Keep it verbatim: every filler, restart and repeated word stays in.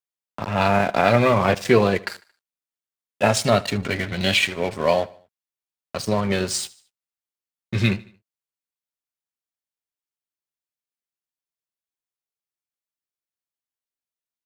I I don't know. I feel like that's not too big of an issue overall, as long as Mhm.